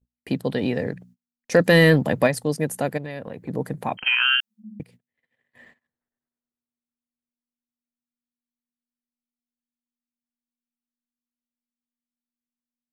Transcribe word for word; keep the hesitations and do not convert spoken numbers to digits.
people to either trip in, like bicycles get stuck in it, like people can pop. Like,